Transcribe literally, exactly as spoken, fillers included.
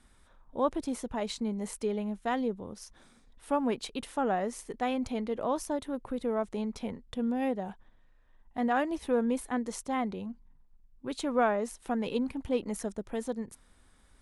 or participation in the stealing of valuables, from which it follows that they intended also to acquit her of the intent to murder, and only through a misunderstanding, which arose from the incompleteness of the President's